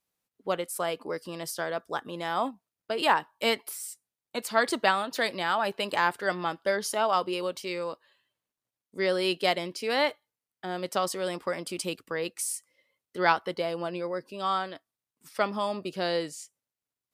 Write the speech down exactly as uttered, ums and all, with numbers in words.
what it's like working in a startup, let me know. But yeah, it's it's hard to balance right now. I think after a month or so, I'll be able to really get into it. Um, it's also really important to take breaks throughout the day when you're working on from home, because